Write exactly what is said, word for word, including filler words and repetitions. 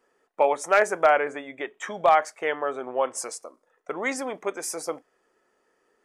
But what's nice about it is that you get two box cameras in one system. The reason we put this system